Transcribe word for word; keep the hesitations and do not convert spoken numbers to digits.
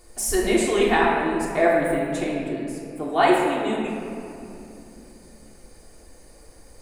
This initially happens, everything changes. The life we knew